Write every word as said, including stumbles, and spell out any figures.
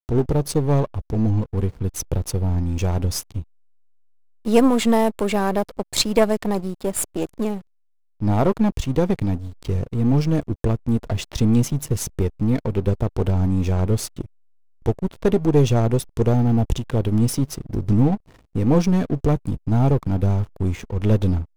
spolupracoval a pomohl urychlit zpracování žádosti. Je možné požádat o přídavek na dítě zpětně? Nárok na přídavek na dítě je možné uplatnit až tři měsíce zpětně od data podání žádosti. Pokud tedy bude žádost podána například v měsíci dubnu, je možné uplatnit nárok na dávku již od ledna.